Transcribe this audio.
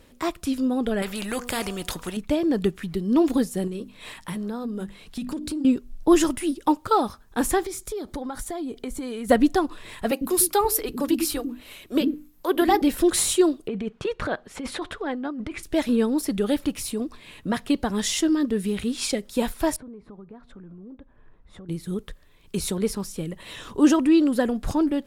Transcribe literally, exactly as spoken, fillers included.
Activement dans la vie locale et métropolitaine depuis de nombreuses années, un homme qui continue aujourd'hui encore à s'investir pour Marseille et ses habitants avec constance et conviction. Mais au-delà des fonctions et des titres, c'est surtout un homme d'expérience et de réflexion marqué par un chemin de vie riche qui a façonné son regard sur le monde, sur les autres et sur l'essentiel. Aujourd'hui, nous allons prendre le